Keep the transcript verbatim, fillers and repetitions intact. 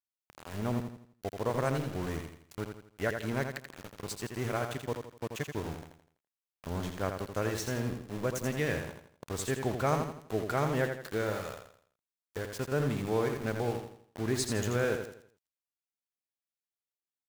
A jenom po prohraný půli, jak jinak prostě ty hráči počekují. No, on říká, to tady se vůbec neděje. Prostě koukám, koukám jak, jak se ten vývoj, nebo kudy směřuje